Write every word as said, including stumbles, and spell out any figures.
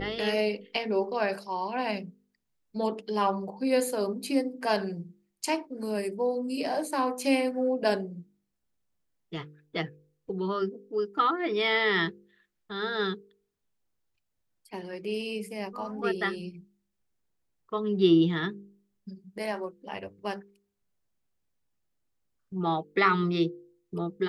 Đây em. Đây, em đố câu hỏi khó này. Một lòng khuya sớm chuyên cần, trách người vô nghĩa sao chê ngu đần. Dạ, dạ. Cô hơi khó rồi nha. À, Trả lời đi, xem là con con ta. gì. Con gì hả? Ừ, đây là một loài động vật. Một lòng gì? Một lòng